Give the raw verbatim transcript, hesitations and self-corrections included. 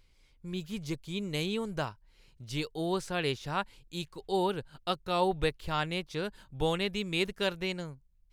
मिगी जकीन नेईं होंदा जे ओह् साढ़े शा इक होर अकाऊ व्याख्यानै च बौह्‌ने दी मेद करदे न!